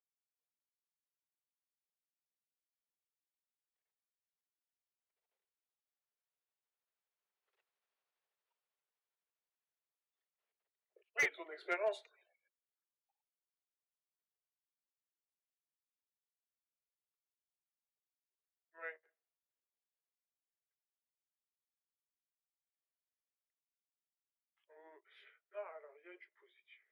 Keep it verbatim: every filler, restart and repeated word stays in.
Oui, ton expérience. Oui. Oh, non, alors il y a du positif.